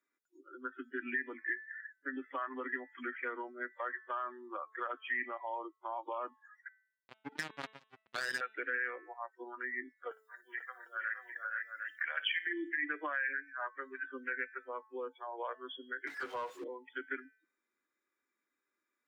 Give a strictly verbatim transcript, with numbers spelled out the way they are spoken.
Message Delhi बल्कि हिंदुस्तान भर के मुख्तलिफ शहरों में, पाकिस्तान, कराची, लाहौर, इस्लामाबाद आए जाते रहे और वहाँ पर उन्होंने ये कराची भी कई दफा आए हैं। यहाँ पे मुझे सुनने का इत्तेफाक हुआ, इस्लामाबाद में सुनने का इत्तेफाक हुआ उनसे। फिर